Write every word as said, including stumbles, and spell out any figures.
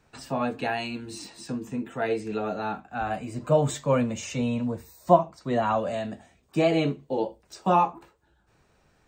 five games, something crazy like that. Uh, he's a goal scoring machine. We're fucked without him. Get him up top.